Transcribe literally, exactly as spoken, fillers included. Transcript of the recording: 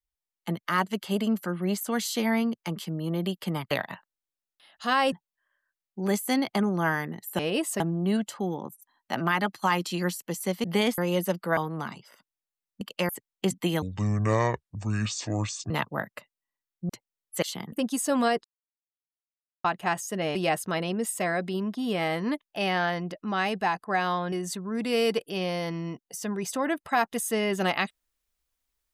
and advocating for resource sharing and community connect era. Hi. Listen and learn some, okay, so- some new tools that might apply to your specific this areas of growth in life. Is the Luna Resource Network. Thank you so much. Podcast today. Yes, my name is Sarah Bean Guillen, and my background is rooted in some restorative practices, and I actually